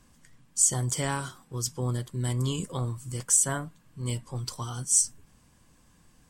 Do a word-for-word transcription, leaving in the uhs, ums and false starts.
Santerre was born at Magny-en-Vexin, near Pontoise.